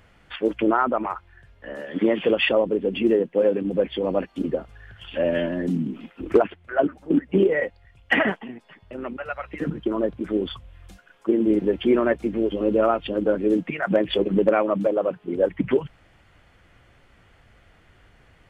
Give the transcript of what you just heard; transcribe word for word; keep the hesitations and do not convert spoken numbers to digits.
sfortunata, ma eh, niente lasciava presagire che poi avremmo perso la partita. Eh, la, la Lokomotiv è, è una bella partita per chi non è tifoso, quindi per chi non è tifoso né della Lazio né della Fiorentina penso che vedrà una bella partita. Il tifoso